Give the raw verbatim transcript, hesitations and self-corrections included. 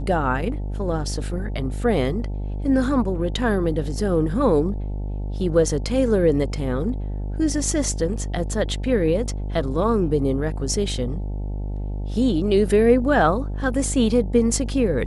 Guide, philosopher, and friend, in the humble retirement of his own home, he was a tailor in the town, whose assistance at such periods had long been in requisition. He knew very well how the seat had been secured,